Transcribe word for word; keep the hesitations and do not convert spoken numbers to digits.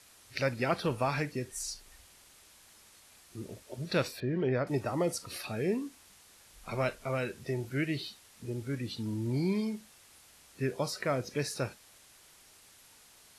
Gladiator war halt jetzt ein guter Film, der hat mir damals gefallen, aber, aber den würde ich, den würde ich nie den Oscar als bester